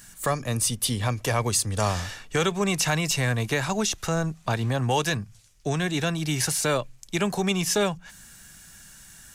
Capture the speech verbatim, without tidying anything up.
from 엔시티 함께 하고 있습니다. 여러분이 잔이 재현에게 하고 싶은 말이면 뭐든 오늘 이런 일이 있었어요. 이런 고민이 있어요.